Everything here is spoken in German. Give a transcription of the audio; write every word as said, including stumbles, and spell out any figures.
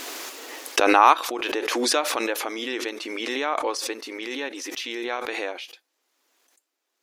Danach wurde der Tusa von der Familie Ventimiglia aus Ventimiglia di Sicilia beherrscht.